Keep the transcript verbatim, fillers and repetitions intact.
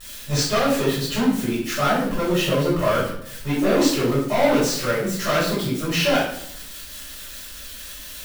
The starfish with two feet try to pull the shells apart. The oyster with all its strength tries to keep them shut.